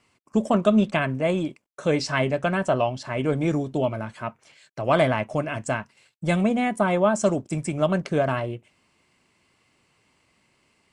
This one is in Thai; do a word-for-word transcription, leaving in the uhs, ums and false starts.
ทุกคนก็มีการได้เคยใช้แล้วก็น่าจะลองใช้โดยไม่รู้ตัวมาแล้วครับแต่ว่าหลายๆคนอาจจะยังไม่แน่ใจว่าสรุปจริงๆแล้วมันคืออะไร